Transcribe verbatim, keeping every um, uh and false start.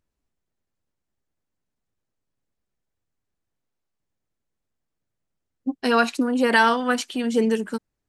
Eu acho que, no geral, eu acho que o gênero